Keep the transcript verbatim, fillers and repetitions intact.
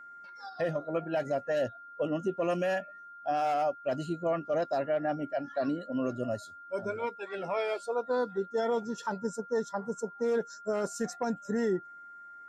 সেই সকলোবিলাক যাতে উন্নতি পলমে প্ৰাদেশিকৰণ কৰে তাৰ কাৰণে আমি কাণ টানি অনুৰোধ জনাইছোঁ। ধন্যবাদ থাকিল। হয়, আচলতে বি টি আৰৰ যি শান্তি চুক্তি, শান্তি চুক্তিৰ ছিক্স পইণ্ট থ্ৰী